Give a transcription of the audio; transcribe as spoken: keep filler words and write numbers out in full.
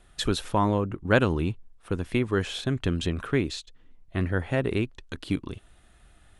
This was followed readily, for the feverish symptoms increased, and her head ached acutely.